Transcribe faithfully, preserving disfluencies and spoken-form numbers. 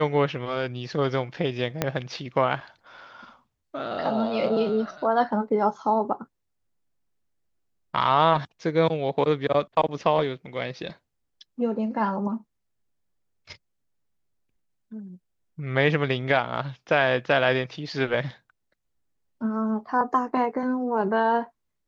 用过什么你说的这种配件，感觉很奇怪。可能你你你呃活的可能比较糙吧。啊，这跟我活得比较糙不糙有什么关系啊？有灵感了吗？嗯，没什么灵感啊，再再来点提示呗。嗯，它大概跟我的